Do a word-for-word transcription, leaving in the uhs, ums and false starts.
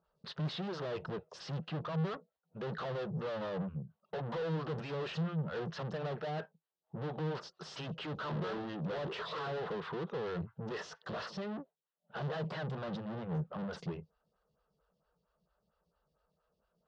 species like the sea cucumber. They call it the um, oh, gold of the ocean or something like that. Google sea cucumber. Watch how for food or disgusting. And I can't imagine eating it, honestly.